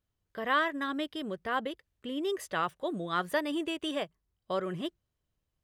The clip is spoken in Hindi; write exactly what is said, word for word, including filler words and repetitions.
करारनामे के मुताबिक क्लीनिंग स्टाफ को मुआवजा नहीं देती है और उन्हें